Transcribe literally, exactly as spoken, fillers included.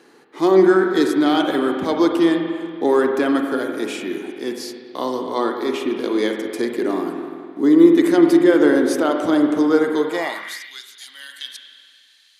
Hunger is not a Republican or a Democrat issue. It's all of our issue that we have to take it on. We need to come together and stop playing political games.